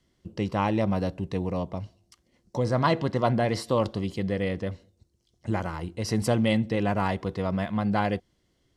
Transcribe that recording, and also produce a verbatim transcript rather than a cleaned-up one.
tutta Italia ma da tutta Europa. Cosa mai poteva andare storto, vi chiederete? La RAI. Essenzialmente la RAI poteva ma- mandare